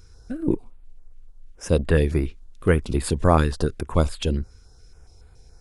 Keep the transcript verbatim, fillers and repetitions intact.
"Oh," said Davy, greatly surprised at the question.